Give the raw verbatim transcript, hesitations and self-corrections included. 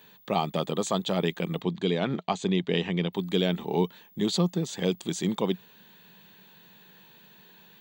ප්‍රාන්ත අතර සංචාරය කරන පුද්ගලයන් අසනීපයයි හැඟෙන පුද්ගලයන් හෝ New South Wales Health විසින් කොවිඩ්